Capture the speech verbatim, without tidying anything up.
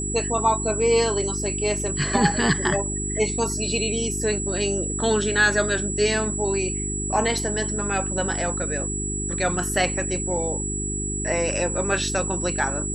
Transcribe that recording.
ter que lavar o cabelo e não sei o quê, sempre tens de conseguir gerir isso em, em, com o ginásio ao mesmo tempo e honestamente o meu maior problema é o cabelo, porque é uma seca, tipo, é, é uma gestão complicada.